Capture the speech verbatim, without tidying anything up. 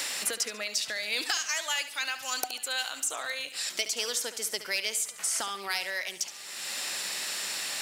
It's too mainstream. I like pineapple on pizza. I'm sorry. That Taylor Swift is the greatest songwriter and